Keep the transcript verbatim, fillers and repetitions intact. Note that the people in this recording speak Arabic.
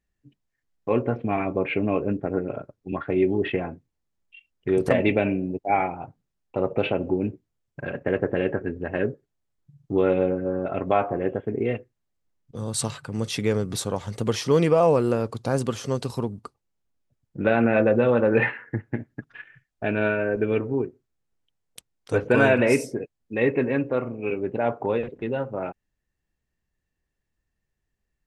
فقلت اسمع برشلونه والانتر وما خيبوش يعني. طب تقريبا بتاع تلتاشر جون، تلاتة تلاتة في الذهاب و4 تلاتة في الاياب. اه صح، كان ماتش جامد بصراحة. انت برشلوني بقى ولا كنت عايز برشلونة تخرج؟ لا انا لا ده ولا ده. انا ليفربول. بس طب انا لقيت كويس. لقيت الانتر بتلعب كويس كده،